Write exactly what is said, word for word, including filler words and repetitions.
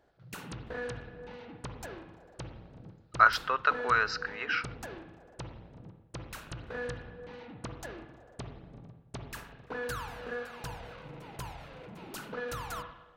А что такое сквиш?